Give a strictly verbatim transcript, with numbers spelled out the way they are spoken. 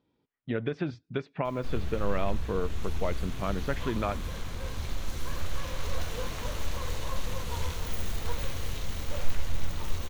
you know, this is this promise has been around for, for quite some time. It's actually not.